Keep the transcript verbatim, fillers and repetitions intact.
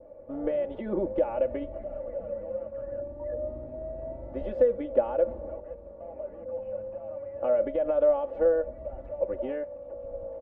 Man, you gotta be. Did you say we got him? Alright, we got another officer over here.